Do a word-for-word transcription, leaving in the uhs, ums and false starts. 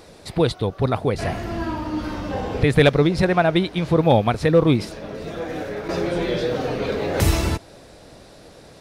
Expuesto por la jueza. Desde la provincia de Manabí informó Marcelo Ruiz.